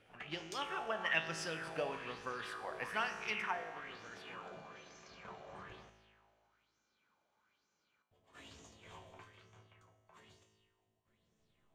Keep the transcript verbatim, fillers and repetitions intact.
You love it when the episodes go in reverse order. It's not entirely reverse order.